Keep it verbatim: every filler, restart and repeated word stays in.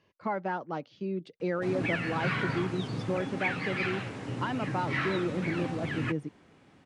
carve out like huge areas of life to do these restorative activities. I'm about doing it in the middle of your busy